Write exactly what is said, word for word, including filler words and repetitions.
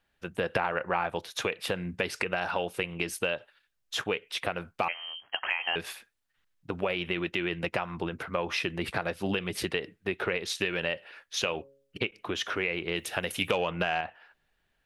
the, the direct rival to Twitch, and basically their whole thing is that Twitch kind of of the way they were doing the gambling promotion. They kind of limited it, the creators doing it. So Kick was created, and if you go on there,